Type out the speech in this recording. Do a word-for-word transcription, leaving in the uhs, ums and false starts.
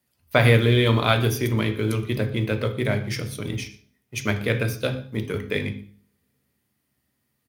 Fehér Liliom ágya szirmai közül kitekintett a királykisasszony is, és megkérdezte, mi történik.